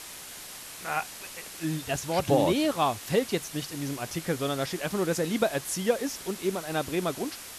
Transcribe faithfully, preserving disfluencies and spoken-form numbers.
Das Wort Sport. Lehrer fällt jetzt nicht in diesem Artikel, sondern da steht einfach nur, dass er lieber Erzieher ist und eben an einer Bremer Grundschule